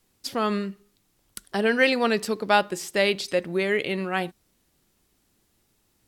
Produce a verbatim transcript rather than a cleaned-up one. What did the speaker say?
from, I don't really want to talk about the stage that we're in right